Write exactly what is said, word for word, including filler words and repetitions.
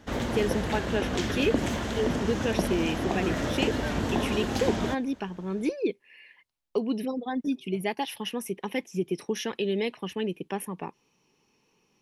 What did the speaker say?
Elles ont trois cloches, OK. Les autres deux cloches, c'est faut pas les toucher et tu les coupes brindille par brindille. Au bout de vingt brindilles, tu les attaches. Franchement, c'est en fait, ils étaient trop chiants et le mec, franchement, il était pas sympa.